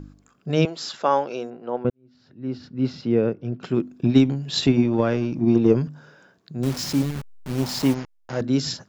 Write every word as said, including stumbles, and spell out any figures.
Names found in nominees' list this year include Lim Siew Wai William, Nissim Nassim Adis